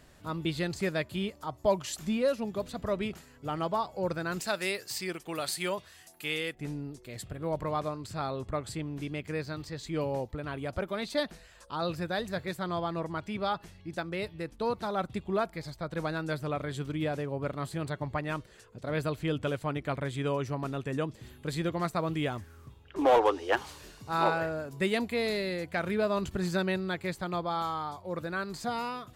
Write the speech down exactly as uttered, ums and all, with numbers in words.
amb vigència d'aquí a pocs dies, un cop s'aprovi la nova ordenança de circulació que, que es preveu aprovar doncs, el pròxim dimecres en sessió plenària. Per conèixer els detalls d'aquesta nova normativa i també de tot l'articulat que s'està treballant des de la regidoria de Governació, ens acompanya a través del fil telefònic el regidor Joan Manel Telló. Regidor, com està? Bon dia. Molt bon dia. Uh, dèiem que, que arriba doncs, precisament aquesta nova ordenança.